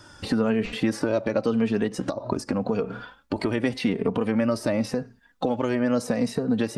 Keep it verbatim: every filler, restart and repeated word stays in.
justiça na justiça, eu ia pegar todos os meus direitos e tal, coisa que não ocorreu. Porque eu reverti, eu provei minha inocência, como eu provei minha inocência, no dia seguinte